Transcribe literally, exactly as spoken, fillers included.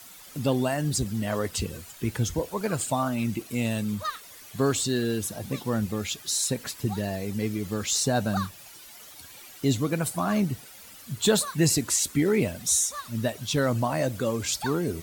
the lens of narrative, because what we're going to find in verses, I think we're in verse six today, maybe verse seven, is we're going to find just this experience that Jeremiah goes through.